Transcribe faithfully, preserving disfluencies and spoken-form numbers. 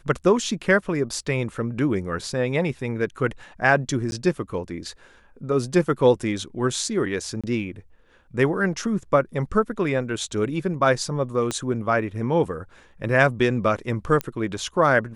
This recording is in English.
But though she carefully abstained from doing or saying anything that could add to his difficulties, those difficulties were serious indeed. They were in truth but imperfectly understood even by some of those who invited him over, and have been but imperfectly described